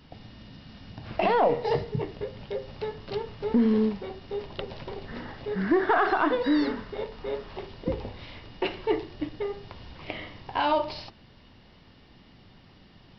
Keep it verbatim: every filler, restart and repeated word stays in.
Ow! Ouch!